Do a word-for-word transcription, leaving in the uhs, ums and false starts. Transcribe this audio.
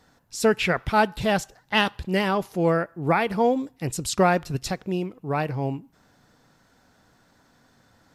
Search our podcast app now for Ride Home and subscribe to the TechMeme Ride Home.